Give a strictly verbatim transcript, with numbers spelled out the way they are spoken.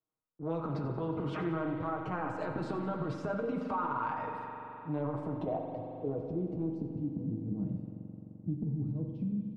Welcome to the Bulletproof Screenwriting Podcast, episode number seventy-five. Never forget, there are three types of people in your life. People who helped you,